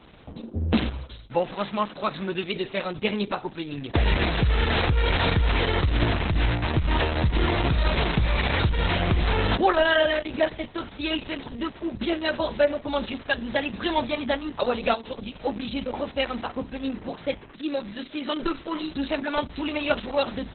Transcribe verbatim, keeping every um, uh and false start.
Bon, franchement, je crois que je me devais de faire un dernier pack opening. Oh là là là les gars, c'est Toxi et c'est un truc de fou. Bienvenue à bord, ben on commande, j'espère que vous allez vraiment bien les amis. Ah ouais les gars, aujourd'hui obligé de refaire un pack opening pour cette team of the season de folie. Tout simplement tous les meilleurs joueurs de